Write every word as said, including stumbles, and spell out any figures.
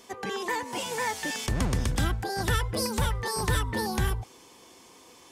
Happy, happy, happy.